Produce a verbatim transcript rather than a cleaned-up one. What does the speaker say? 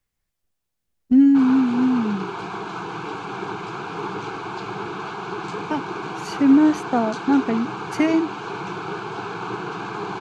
うんうんうん。あ、しました。なんか、いチェーン